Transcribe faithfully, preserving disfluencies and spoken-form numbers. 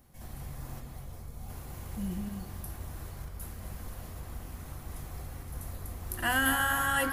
Ai,